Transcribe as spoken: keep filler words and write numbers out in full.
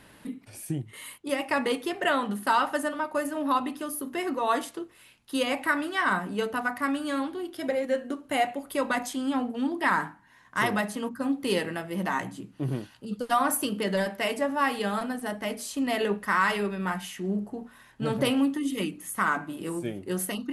Sim. E acabei quebrando. Tava fazendo uma coisa, um hobby que eu super gosto, que é caminhar. E eu tava caminhando e quebrei o dedo do pé porque eu bati em algum lugar. Ah, eu Sim. bati no canteiro, na verdade. Uhum. Então, assim, Pedro, até de Havaianas, até de chinelo eu caio, eu me machuco. Não tem muito jeito, sabe? Eu, Sim. eu sempre